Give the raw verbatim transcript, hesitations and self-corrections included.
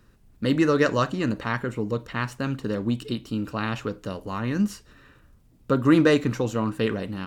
Maybe they'll get lucky and the Packers will look past them to their Week eighteen clash with the Lions. But Green Bay controls their own fate right now.